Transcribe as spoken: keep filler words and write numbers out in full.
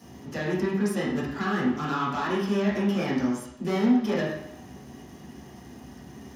thirty-three percent with Prime on all body care and candles. Then get a